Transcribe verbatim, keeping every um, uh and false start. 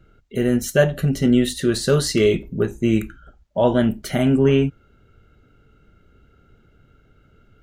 It instead continues to associate with the Ollantangli